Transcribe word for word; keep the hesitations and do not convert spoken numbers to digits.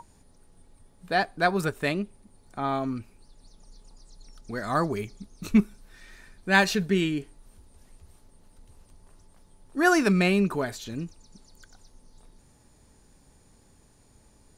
that that was a thing. Um, where are we? That should be really the main question.